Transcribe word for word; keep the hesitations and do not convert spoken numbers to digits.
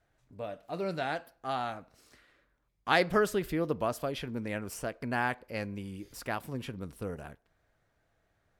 But other than that, uh, I personally feel the bus fight should have been the end of the second act, and the scaffolding should have been the third act.